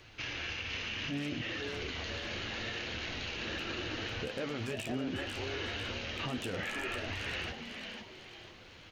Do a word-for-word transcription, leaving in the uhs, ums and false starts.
Hank, the ever vigilant hunter.